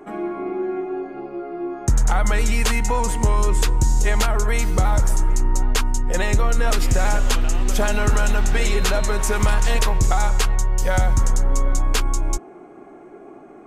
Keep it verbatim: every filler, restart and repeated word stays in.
I make Yeezy boost moves in my Reeboks. It ain't gon' never stop. Tryna run a billion up until my ankle pop. Yeah.